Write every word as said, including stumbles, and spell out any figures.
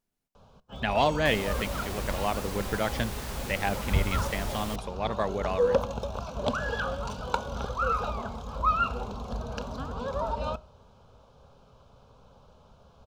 Now already, I think if you look at a lot of the wood production, they have Canadian stamps on them, so a lot of our wood already...